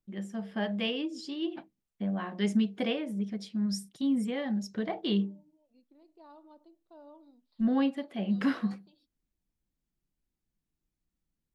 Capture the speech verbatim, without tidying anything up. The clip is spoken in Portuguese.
Eu sou fã desde, sei lá, dois mil e treze, que eu tinha uns quinze anos, por aí. Uh, que legal, mó tempão. Muito tempo. Eu, eu assisti